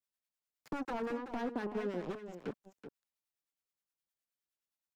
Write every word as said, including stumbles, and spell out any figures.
two thousand five hundred eighty-six